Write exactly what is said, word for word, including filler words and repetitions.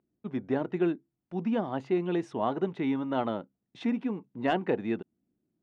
വിദ്യാർത്ഥികൾ പുതിയ ആശയങ്ങളെ സ്വാഗതം ചെയ്യുമെന്നാണ് ശരിക്കും ഞാൻ കരുതിയത്.